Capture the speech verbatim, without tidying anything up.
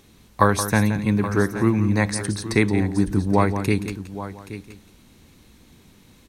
are standing in the break room next to the table with the white cake.